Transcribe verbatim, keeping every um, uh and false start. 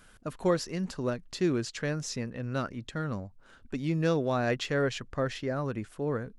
Of course, intellect, too, is transient and not eternal, but you know why I cherish a partiality for it.